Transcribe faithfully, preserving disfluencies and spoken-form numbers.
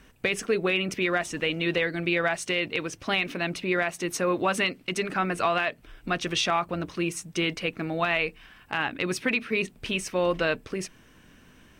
basically waiting to be arrested. They knew they were going to be arrested. It was planned for them to be arrested, so it wasn't. It didn't come as all that much of a shock when the police did take them away. Um, it was pretty pre- peaceful. The police